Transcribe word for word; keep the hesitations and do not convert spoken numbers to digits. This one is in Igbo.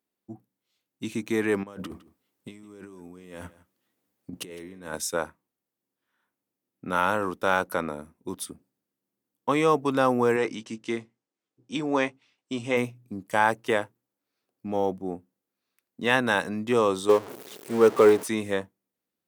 ikikere mmadụ inwere onwe ya nke iri na asaa na-arụte aka na otu, onye ọbụla nwere ikike inwe ihe nke aka ma ọ bụ ya na ndị ọzọ inwekọrịta ihe.